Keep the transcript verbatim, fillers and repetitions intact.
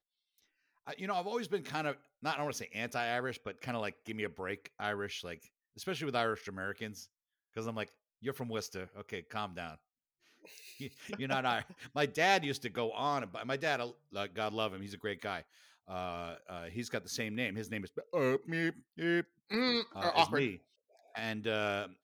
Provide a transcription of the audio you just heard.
I, you know, I've always been kind of, not, I don't want to say anti-Irish, but kind of like, give me a break, Irish, like, especially with Irish Americans. Because I'm like, you're from Worcester. Okay, calm down. You're not Irish. My dad used to go on about, my dad, uh, God love him, he's a great guy. Uh, uh, he's got the same name. His name is uh, me, uh, uh, as me. And uh,